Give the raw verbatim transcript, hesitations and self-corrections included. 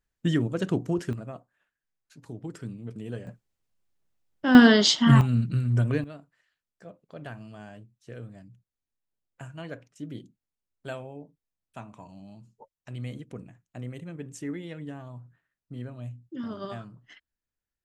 อยู่ๆมันก็จะถูกพูดถึงแล้วก็ถูกพูดถึงแบบนี้เลยอะเออใช่อืมอืมบางเรื่องก็ก็ก็ดังมาเยอะเหมือนกันอ่ะนอกจากจิบิแล้วฝั่งของอนิเมะญี่ปุ่นนะอนิเมะที่มันเป็นซีรีส์ยาวๆมีบ้างไหมเอของแอมอ